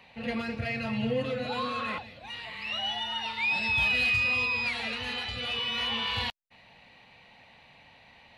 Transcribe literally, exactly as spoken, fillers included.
ముఖ్యమంత్రి అయిన మూడు నెలల్లోనే అది పది లక్షలు అవుతున్నా ఇరవై లక్షలు అవుతున్నా